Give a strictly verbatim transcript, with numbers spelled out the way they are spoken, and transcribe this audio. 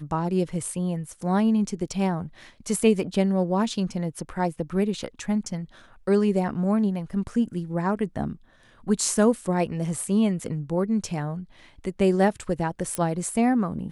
body of Hessians flying into the town to say that General Washington had surprised the British at Trenton early that morning and completely routed them, which so frightened the Hessians in Bordentown that they left without the slightest ceremony.